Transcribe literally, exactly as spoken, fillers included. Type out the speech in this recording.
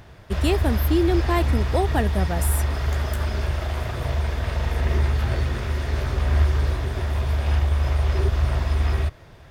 gefen filin Parkin Ƙofar Gabas.